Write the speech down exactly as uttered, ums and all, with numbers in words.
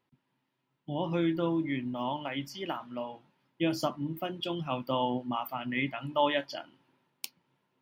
我去到元朗荔枝南路，約十五分鐘後到，麻煩你等多一陣